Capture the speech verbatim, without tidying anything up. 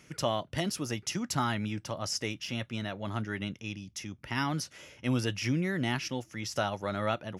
Utah. Pence was a two-time Utah State champion at one hundred eighty-two pounds and was a junior national freestyle runner-up at